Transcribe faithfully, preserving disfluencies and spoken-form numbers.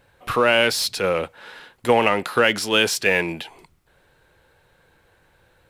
press to going on Craigslist and